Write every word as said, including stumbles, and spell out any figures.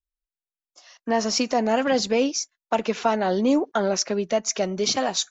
Necessiten arbres vells perquè fan el niu en les cavitats que en deixa l'escola.